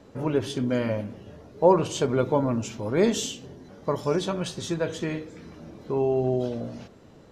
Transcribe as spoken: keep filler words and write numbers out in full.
Βούλευση με όλους τους εμπλεκόμενους φορείς, προχωρήσαμε στη σύνταξη του